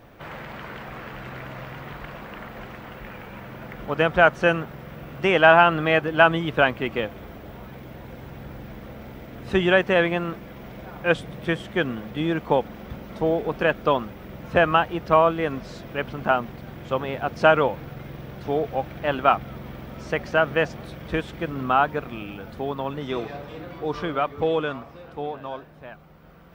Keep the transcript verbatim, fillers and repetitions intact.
Och den platsen delar han med Lamy, Frankrike. Fyra i tävlingen östtysken Dürkop, två och tretton. Femma Italiens representant som är Azzaro, två och elva. Sexa västtysken Magerl, två noll nio. Och sjua Polen, två noll fem.